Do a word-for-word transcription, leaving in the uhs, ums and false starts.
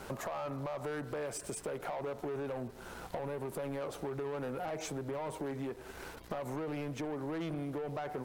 I'm trying my very best to stay caught up with it on, on everything else we're doing. And actually, to be honest with you, I've really enjoyed reading, going back and